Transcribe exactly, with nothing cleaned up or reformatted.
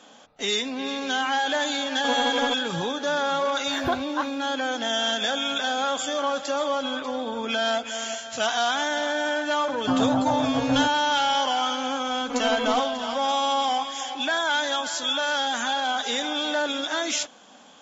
إن علينا للهدى وإن لنا للآخرة والأولى فأنذرتكم نارا تلظى لا يصلاها إلا الأشقى